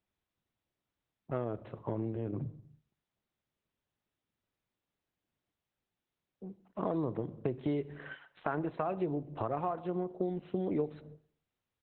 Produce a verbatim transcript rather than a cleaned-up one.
Evet, anlıyorum. Anladım. Peki sence sadece bu para harcama konusu mu yoksa